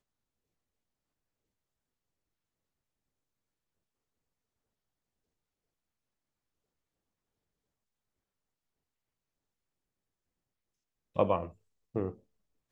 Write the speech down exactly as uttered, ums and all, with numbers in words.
طبعا. مم.